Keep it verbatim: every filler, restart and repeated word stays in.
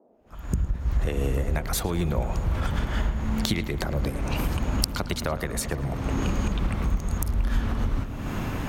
えー、なんかそういうのを切れてたので買ってきたわけですけども、